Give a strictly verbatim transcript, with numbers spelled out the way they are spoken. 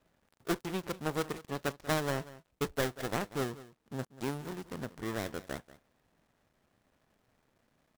Ученикът на вътрешната сфера е тълковател на символите на природата.